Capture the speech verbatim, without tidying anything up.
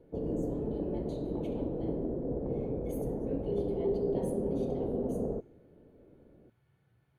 die gesunden Menschenverstand nennen. Ist in Wirklichkeit das nicht erwiesen.